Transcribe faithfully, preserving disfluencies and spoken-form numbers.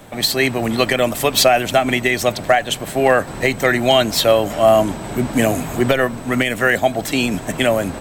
obviously, but when you look at it on the flip side, there's not many days left to practice before eight thirty-one. So, um, we, you know, we better remain a very humble team, you know, and